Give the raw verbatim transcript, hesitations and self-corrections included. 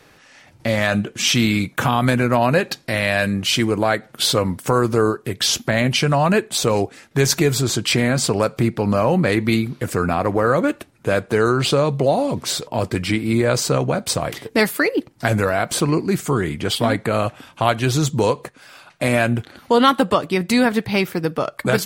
And she commented on it, and she would like some further expansion on it. So this gives us a chance to let people know, maybe if they're not aware of it, that there's uh, blogs on the G E S uh, website. They're free. And they're absolutely free, just like uh, Hodges' book. And well, not the book. You do have to pay for the book. That's